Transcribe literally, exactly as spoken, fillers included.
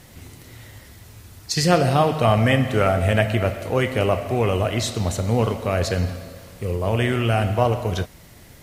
Sisälle hautaan mentyään he näkivät oikealla puolella istumassa nuorukaisen, jolla oli yllään valkoiset